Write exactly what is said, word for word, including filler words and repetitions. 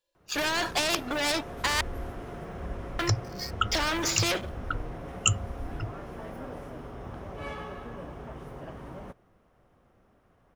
from a great township.